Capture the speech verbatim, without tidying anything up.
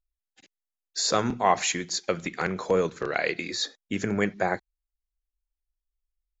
Some offshoots of the uncoiled varieties even went back